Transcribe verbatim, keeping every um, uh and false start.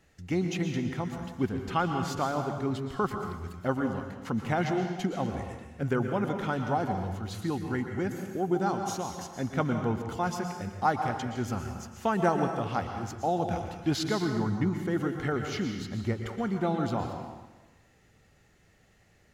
Game-changing comfort with a timeless style that goes perfectly with every look, from casual to elevated. And their one-of-a-kind driving loafers feel great with or without socks and come in both classic and eye-catching designs. Find out what the hype is all about. Discover your new favorite pair of shoes and get twenty dollars off.